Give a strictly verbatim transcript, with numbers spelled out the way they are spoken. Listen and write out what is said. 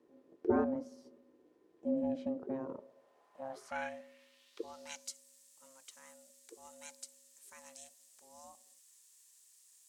Promise in Haitian Creole. Yo say, permit. One more time. Permit. Finally, pour.